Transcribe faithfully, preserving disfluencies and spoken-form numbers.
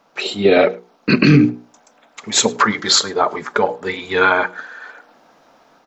here we saw previously that we've got the uh,